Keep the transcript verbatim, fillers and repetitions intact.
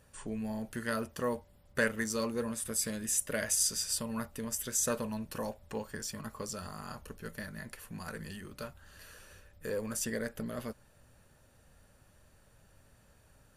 Fumo più che altro per risolvere una situazione di stress. Se sono un attimo stressato, non troppo, che sia una cosa proprio che neanche fumare mi aiuta. Eh, una sigaretta me la faccio.